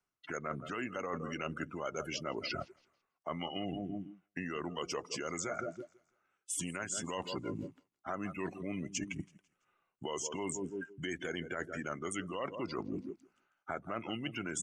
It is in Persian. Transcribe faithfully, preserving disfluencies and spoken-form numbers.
کردم جایی قرار بگیرم که تو هدفش نباشم. اما اون این یارو قاچاقچیه رو زد. سینه‌اش سوراخ شده بود، همینطور خون میچکید. واسکوز بهترین تک تیرانداز گارد کجا بود؟ حتما اون میتونست